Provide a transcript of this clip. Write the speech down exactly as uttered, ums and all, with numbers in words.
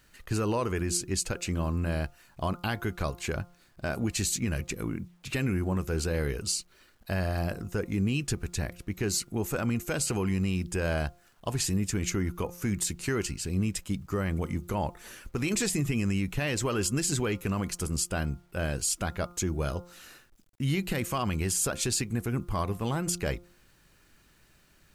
because a lot of it is is touching on uh, on agriculture, uh, which is, you know, generally one of those areas uh, that you need to protect. Because, well, I mean, first of all, you need uh, obviously you need to ensure you've got food security, so you need to keep growing what you've got. But the interesting thing in the U K as well is, and this is where economics doesn't stand uh, stack up too well, U K farming is such a significant part of the landscape.